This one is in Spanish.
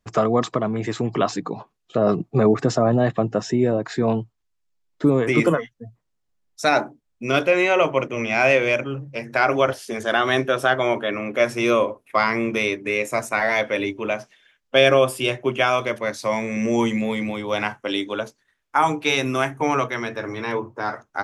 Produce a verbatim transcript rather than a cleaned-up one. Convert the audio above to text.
Star Wars para mí sí es un clásico. O sea, me gusta esa vaina de fantasía, de acción. ¿Tú, tú Sí, te la sí. viste? O sea, no he tenido la oportunidad de ver Star Wars, sinceramente, o sea, como que nunca he sido fan de, de esa saga de películas, pero sí he escuchado que pues son muy, muy, muy buenas películas, aunque no es como lo que me termina de gustar